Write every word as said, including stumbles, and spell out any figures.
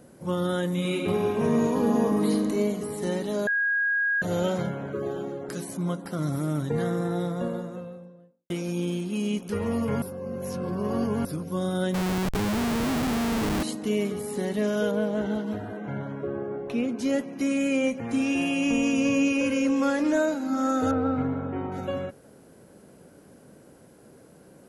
Mani ushte sara kasmakana idu zuban ushte sara ke jate tir mana